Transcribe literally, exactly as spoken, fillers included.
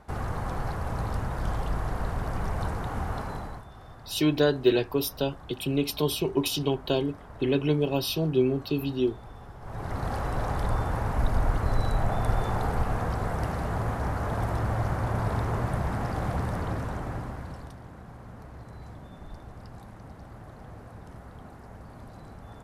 Ciudad de la Costa est une extension occidentale de l'agglomération de Montevideo.